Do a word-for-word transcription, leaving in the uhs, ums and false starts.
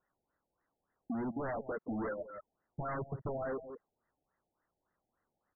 You got that the uh, power supply.